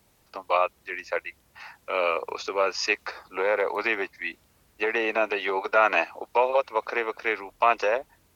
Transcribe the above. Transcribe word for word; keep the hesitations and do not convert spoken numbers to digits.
ਤੋਂ ਬਾਅਦ ਜਿਹੜੀ ਸਾਡੀ ਉਸ ਤੋਂ ਬਾਅਦ ਸਿੱਖ ਲੋਇਰ ਹੈ ਉਹਦੇ ਵਿੱਚ ਵੀ ਜਿਹੜੇ ਇਹਨਾਂ ਦਾ ਯੋਗਦਾਨ ਹੈ ਉਹ ਬਹੁਤ ਵੱਖਰੇ ਵੱਖਰੇ ਰੂਪਾਂ 'ਚ ਹੈ।